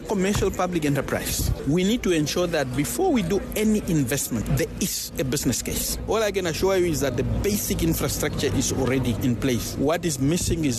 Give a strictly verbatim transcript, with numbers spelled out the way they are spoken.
Commercial public enterprise, we need to ensure that before we do any investment, there is a business case. All I can assure you is that the basic infrastructure is already in place. What is missing is